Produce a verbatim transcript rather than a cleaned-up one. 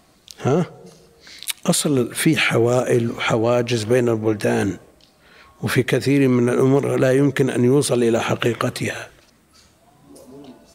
ها؟ أصل في حوائل وحواجز بين البلدان، وفي كثير من الأمور لا يمكن أن يوصل إلى حقيقتها.